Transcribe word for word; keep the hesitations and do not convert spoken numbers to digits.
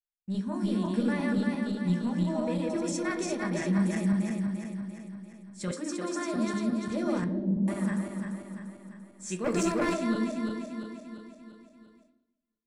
日本へ行く前に日本語を勉強しなければなりません。食事の前に手を洗います。仕事の前に